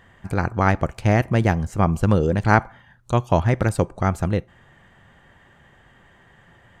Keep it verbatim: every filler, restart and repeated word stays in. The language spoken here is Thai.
ตลาดวายพอดแคสต์มาอย่างสม่ำเสมอนะครับก็ขอให้ประสบความสำเร็จ